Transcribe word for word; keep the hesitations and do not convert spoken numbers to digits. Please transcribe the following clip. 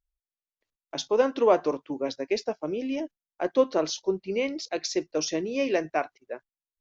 Es poden trobar tortugues d'aquesta família a tots els continents excepte Oceania i l'Antàrtida.